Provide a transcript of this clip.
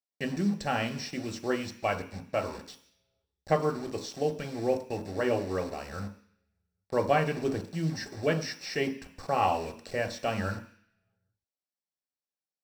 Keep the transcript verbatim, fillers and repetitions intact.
In due time, she was razed by the Confederates, covered with a sloping roof of railroad iron, provided with a huge wedge-shaped prow of cast iron,